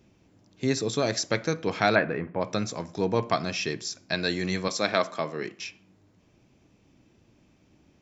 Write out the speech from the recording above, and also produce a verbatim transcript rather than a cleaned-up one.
He is also expected to highlight the importance of global partnerships and the universal health coverage.